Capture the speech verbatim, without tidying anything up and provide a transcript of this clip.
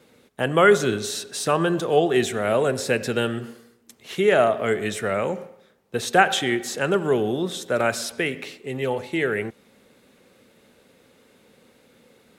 And Moses summoned all Israel and said to them, "Hear, O Israel, the statutes and the rules that I speak in your hearing.